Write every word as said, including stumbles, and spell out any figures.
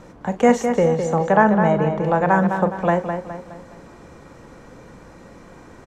Aquest és el gran mèrit i la gran feblet